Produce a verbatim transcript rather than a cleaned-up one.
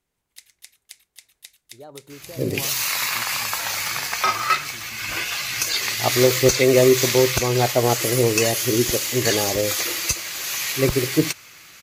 Я выключаю. आप लोग सोचेंगे अभी तो बहुत महंगा टमाटर हो गया, फिर भी चटनी बना रहे, लेकिन कुछ